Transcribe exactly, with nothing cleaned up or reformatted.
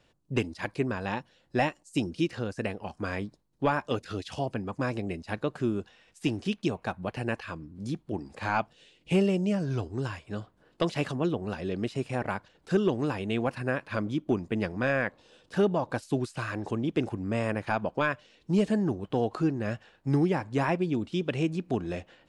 เด่นชัดขึ้นมาแล้วและสิ่งที่เธอแสดงออกมาว่าเออเธอชอบมันมากๆอย่างเด่นชัดก็คือสิ่งที่เกี่ยวกับวัฒนธรรมญี่ปุ่นครับเฮเลนเนี่ยหลงไหลเนาะต้องใช้คำว่าหลงไหลเลยไม่ใช่แค่รักเธอหลงไหลในวัฒนธรรมญี่ปุ่นเป็นอย่างมากเธอบอกกับซูซานคนนี้เป็นคุณแม่นะครับบอกว่าเนี่ยถ้าหนูโตขึ้นนะหนูอยากย้ายไปอยู่ที่ประเทศญี่ปุ่นเลย